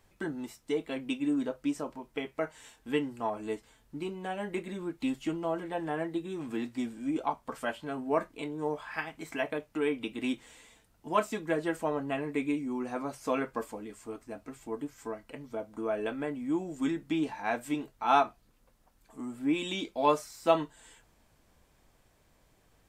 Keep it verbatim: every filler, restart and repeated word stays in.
People mistake a degree with a piece of paper with knowledge. The nano degree will teach you knowledge, and nano degree will give you a professional work in your hand. It's like a trade degree. Once you graduate from a nano degree, you will have a solid portfolio. For example, for the front end web development, you will be having a really awesome